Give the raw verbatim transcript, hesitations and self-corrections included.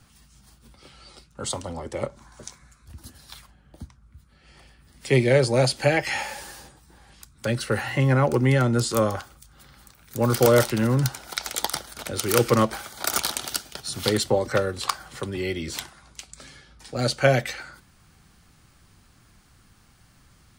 or something like that. Okay, guys, last pack. Thanks for hanging out with me on this uh, wonderful afternoon as we open up some baseball cards from the eighties. Last pack.